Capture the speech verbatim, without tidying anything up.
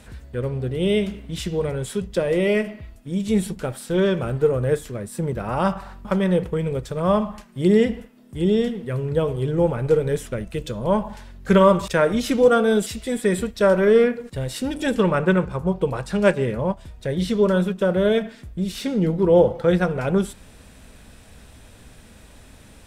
여러분들이 이십오라는 숫자의 이진수 값을 만들어낼 수가 있습니다. 화면에 보이는 것처럼 일, 일, 영, 영, 일로 만들어낼 수가 있겠죠. 그럼 자 이십오라는 십진수의 숫자를 자 십육진수로 만드는 방법도 마찬가지예요. 자 이십오라는 숫자를 이 십육으로 더 이상 나눌 수